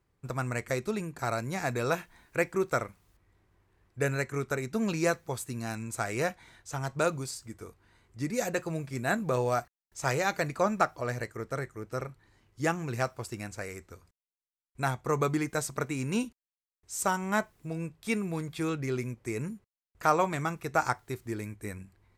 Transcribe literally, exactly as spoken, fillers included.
teman mereka itu lingkarannya adalah rekruter. Dan rekruter itu ngelihat postingan saya sangat bagus gitu. Jadi ada kemungkinan bahwa saya akan dikontak oleh rekruter-rekruter yang melihat postingan saya itu. Nah, probabilitas seperti ini sangat mungkin muncul di LinkedIn kalau memang kita aktif di LinkedIn.